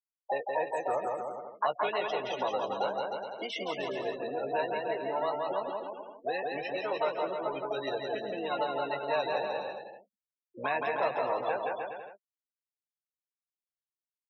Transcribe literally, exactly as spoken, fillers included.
Exxon, atölye çalışmalarında iş modellerinin özellikle inovasyon ve müşteri odaklı boyutlarıyla tüm dünyadan örneklerle mercek altına alacak